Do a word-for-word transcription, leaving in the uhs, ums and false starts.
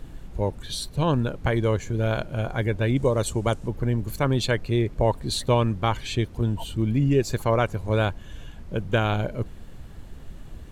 پاکستان پیدا شده. اگر در این باره صحبت بکنیم، گفتم میشه که پاکستان بخش کنسولی سفارت خود در